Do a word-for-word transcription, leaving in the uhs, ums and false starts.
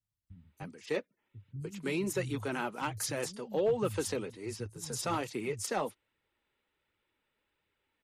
membership, which means that you can have access to all the facilities that the Society itself